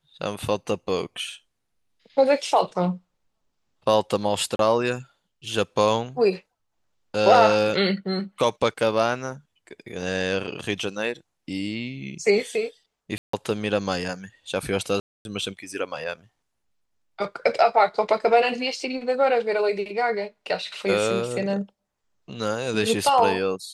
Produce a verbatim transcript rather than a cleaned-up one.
Já me falta poucos. Quais é que faltam? Falta-me Austrália, Japão, Ui, lá. eh, Uhum. Copacabana, que é Rio de Janeiro, e, Sim, sim. e falta-me ir a Miami. Já fui aos Estados Unidos, mas sempre quis ir a Miami. Ok. Ah, pá, Copacabana devias ter ido agora ver a Lady Gaga, que acho que foi assim uma Eh, cena não, eu deixo isso para brutal. eles.